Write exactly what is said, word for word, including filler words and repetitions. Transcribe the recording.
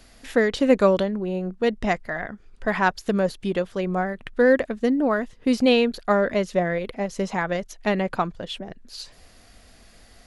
Refer to the golden-winged woodpecker, perhaps the most beautifully marked bird of the north, whose names are as varied as his habits and accomplishments.